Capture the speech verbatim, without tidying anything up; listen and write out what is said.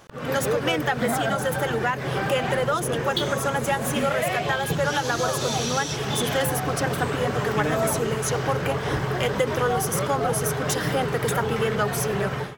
Nos comentan vecinos de este lugar que entre dos y cuatro personas ya han sido rescatadas, pero las labores continúan. Si ustedes escuchan, están pidiendo que guardemos silencio porque eh, dentro de los escombros se escucha gente que está pidiendo auxilio.